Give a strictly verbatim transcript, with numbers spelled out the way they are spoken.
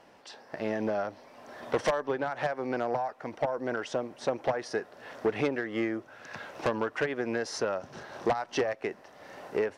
and uh, preferably not have them in a locked compartment or some some place that would hinder you from retrieving this uh, life jacket if